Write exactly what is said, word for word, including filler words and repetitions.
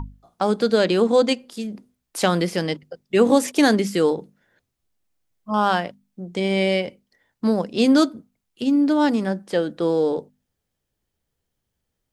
アウトドア両方できちゃうんですよね。両方好きなんですよ。はい。で、もうインド、インドアになっちゃうと、